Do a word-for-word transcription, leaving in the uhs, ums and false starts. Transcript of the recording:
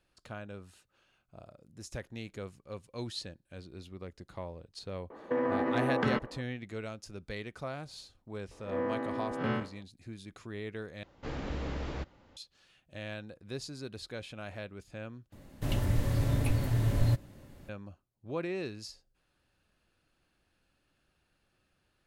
kind of uh, this technique of, of O S I N T, as, as we like to call it. So uh, I had the opportunity to go down to the beta class with uh, Michael Hoffman, who's the, who's the creator. And, and this is a discussion I had with him. Um, what is